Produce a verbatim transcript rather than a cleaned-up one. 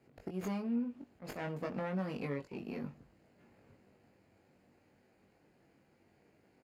pleasing or sounds that normally irritate you.